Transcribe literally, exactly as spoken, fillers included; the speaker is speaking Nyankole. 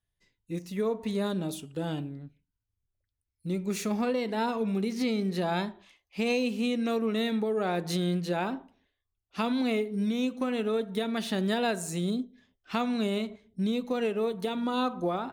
Ethiopia na Sudan nigushohorera omuri Jinja haihi n'orurembo rwa Jinja hamwe n'ikorero ry'amashanyarazi hamwe n'ikorero ry'amaarwa.